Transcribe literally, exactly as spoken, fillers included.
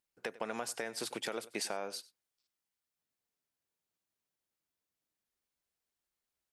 te pone más tenso escuchar las pisadas.